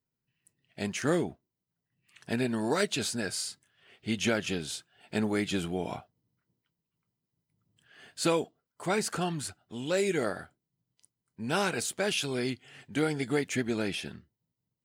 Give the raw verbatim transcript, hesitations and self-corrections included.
and true, and in righteousness he judges and wages war. So Christ comes later, not especially during the Great Tribulation.